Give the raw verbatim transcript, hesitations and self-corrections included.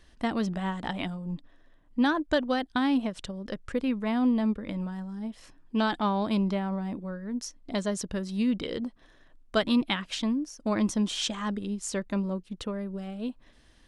That was bad, I own. Not but what I have told a pretty round number in my life, not all in downright words, as I suppose you did, but in actions or in some shabby circumlocutory way.